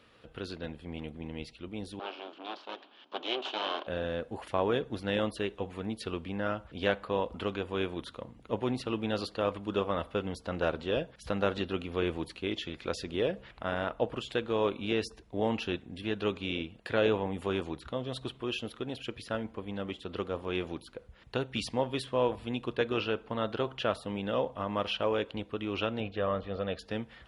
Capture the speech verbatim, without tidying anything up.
Prezydent w imieniu Gminy Miejskiej Lubin złożył wniosek podjęcia e, uchwały uznającej obwodnicę Lubina jako drogę wojewódzką. Obwodnica Lubina została wybudowana w pewnym standardzie, standardzie drogi wojewódzkiej, czyli klasy G. A oprócz tego jest, łączy dwie drogi krajową i wojewódzką. W związku z powyższym, zgodnie z przepisami, powinna być to droga wojewódzka. To pismo wysłał w wyniku tego, że ponad rok czasu minął, a marszałek nie podjął żadnych działań związanych z tym,